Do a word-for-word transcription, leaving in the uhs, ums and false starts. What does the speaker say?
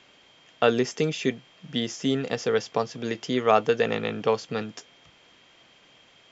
A listing should be seen as A responsibility rather than an endorsement